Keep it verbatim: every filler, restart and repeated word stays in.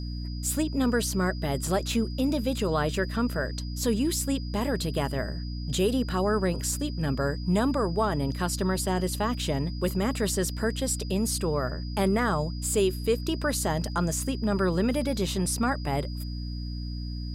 Sleep Number Smart Beds let you individualize your comfort so you sleep better together. J D Power ranks Sleep Number number one in customer satisfaction with mattresses purchased in-store. And now, save fifty percent on the Sleep Number Limited Edition Smart Bed